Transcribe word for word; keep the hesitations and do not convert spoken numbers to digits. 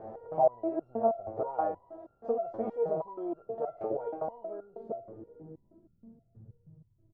colony is enough to thrive. Some of the species include Dutch white clovers, such as